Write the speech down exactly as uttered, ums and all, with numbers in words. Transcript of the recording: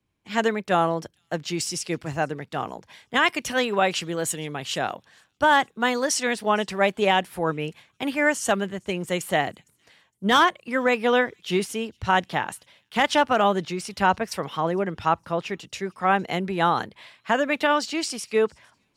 Heather McDonald of Juicy Scoop with Heather McDonald. Now, I could tell you why you should be listening to my show, but my listeners wanted to write the ad for me, and here are some of the things they said. Not your regular Juicy podcast. Catch up on all the juicy topics from Hollywood and pop culture to true crime and beyond. Heather McDonald's Juicy Scoop,